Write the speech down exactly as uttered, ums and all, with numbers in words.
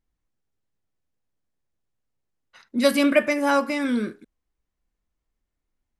Yo siempre he pensado que, mm,